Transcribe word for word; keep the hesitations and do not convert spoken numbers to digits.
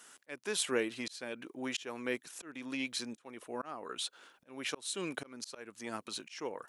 At this rate, he said, we shall make thirty leagues in twenty-four hours, and we shall soon come in sight of the opposite shore.